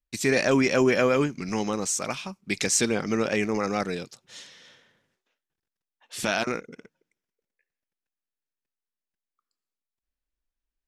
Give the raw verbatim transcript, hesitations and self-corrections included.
كتيرة قوي قوي قوي قوي منهم انا الصراحة بيكسلوا يعملوا اي نوع من انواع الرياضة. فانا